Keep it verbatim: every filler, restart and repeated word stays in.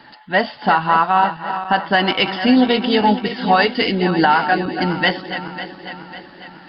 Westsahara hat seine Exilregierung bis heute in den Lagern in West